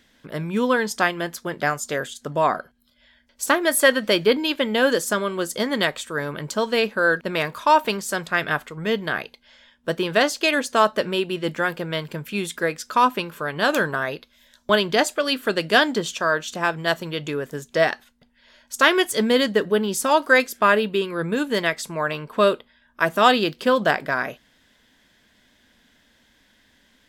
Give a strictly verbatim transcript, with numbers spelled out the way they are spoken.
and Mueller and Steinmetz went downstairs to the bar. Steinmetz said that they didn't even know that someone was in the next room until they heard the man coughing sometime after midnight. But the investigators thought that maybe the drunken men confused Greg's coughing for another night, wanting desperately for the gun discharge to have nothing to do with his death. Steinmetz admitted that when he saw Greg's body being removed the next morning, quote, "I thought he had killed that guy."